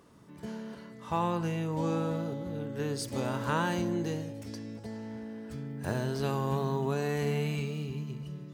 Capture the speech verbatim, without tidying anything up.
Hollywood is behind it, as always.